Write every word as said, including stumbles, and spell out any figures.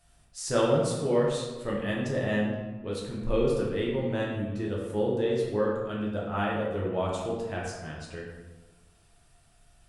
Selwyn's force, from end to end, was composed of able men who did a full day's work under the eye of their watchful taskmaster.